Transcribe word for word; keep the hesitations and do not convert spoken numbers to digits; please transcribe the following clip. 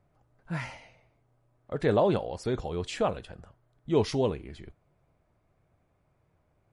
唉，而这老友随口又劝了劝他，又说了一句：